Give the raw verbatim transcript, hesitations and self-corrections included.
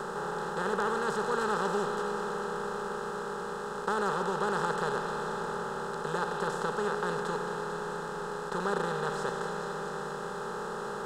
يعني بعض الناس يقول أنا غضوب، أنا غضوب، أنا هكذا. لا تستطيع أن تمرن نفسك.